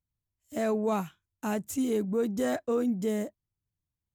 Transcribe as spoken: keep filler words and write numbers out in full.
Ẹ̀wà àti àgbò jẹ́ oúnjẹ